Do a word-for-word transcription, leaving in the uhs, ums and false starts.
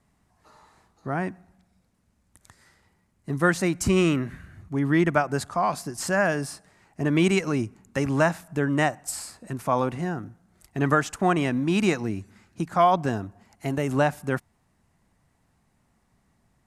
Right? In verse eighteen, we read about this cost. It says, and immediately they left their nets and followed him. And in verse twenty, immediately he called them and they left their